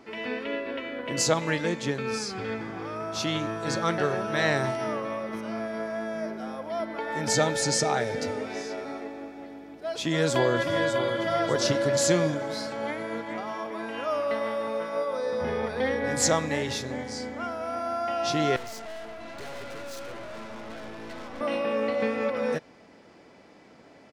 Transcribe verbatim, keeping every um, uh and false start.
In some religions, she is under man. In some societies, she is worth what she consumes. In some nations, she is.